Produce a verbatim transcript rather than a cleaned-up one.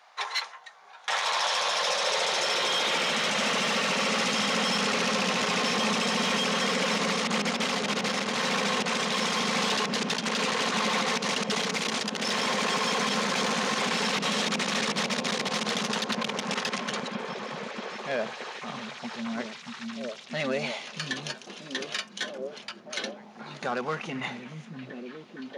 Yeah, something like that. Anyway, you got it working.